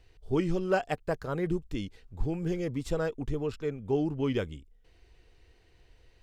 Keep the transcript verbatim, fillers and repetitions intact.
হৈহল্লা একটা কানে ঢুকতেই ঘুম ভেঙে বিছানায় উঠে বসলেন গৌর বৈরাগী